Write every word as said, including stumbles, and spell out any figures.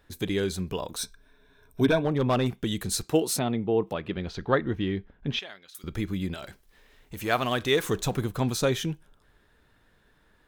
videos and blogs. We don't want your money, but you can support Sounding Board by giving us a great review and sharing us with the people you know. If you have an idea for a topic of conversation,